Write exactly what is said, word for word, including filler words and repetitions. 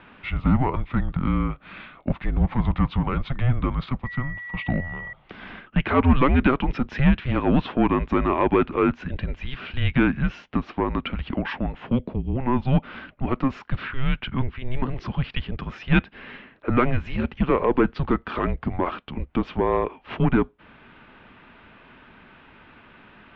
selber anfängt, äh, auf die Notfallsituation einzugehen, dann ist der Patient verstorben. Ja. Ricardo Lange, der hat uns erzählt, wie herausfordernd seine Arbeit als Intensivpfleger ist. Das war natürlich auch schon vor Corona so. Nur hat das gefühlt irgendwie niemand so richtig interessiert. Herr Lange, Sie hat Ihre Arbeit sogar krank gemacht und das war vor der